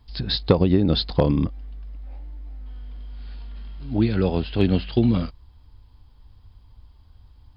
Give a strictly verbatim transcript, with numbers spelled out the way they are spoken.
Storie Nostrum. Oui, alors Storie Nostrum,